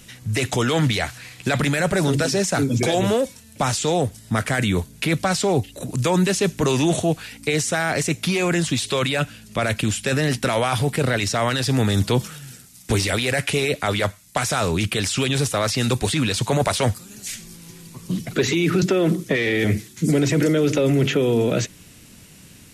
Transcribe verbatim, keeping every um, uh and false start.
de Colombia. La primera pregunta es esa, ¿cómo pasó, Macario? ¿Qué pasó? ¿Dónde se produjo esa, ese quiebre en su historia para que usted en el trabajo que realizaba en ese momento, pues ya viera que había pasado y que el sueño se estaba haciendo posible? ¿Eso cómo pasó? Pues sí, justo, eh, bueno, siempre me ha gustado mucho hacer